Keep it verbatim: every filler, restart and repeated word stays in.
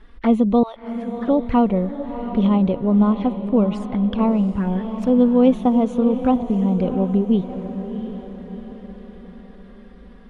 As a bullet with little powder behind it will not have force and carrying power, so the voice that has little breath behind it will be weak.